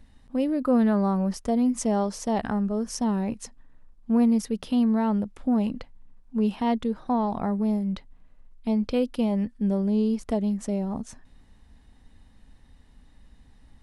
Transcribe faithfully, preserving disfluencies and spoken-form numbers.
We were going along with studding sails set on both sides, when, as we came round the point, we had to haul our wind, and take in the lee studding sails.